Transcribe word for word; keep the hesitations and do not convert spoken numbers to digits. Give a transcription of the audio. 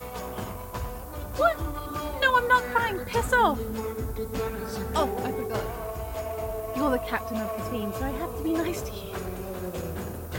What? No, I'm not crying. Piss off. Oh, I forgot. You're the captain of the team, so I have to be nice to you.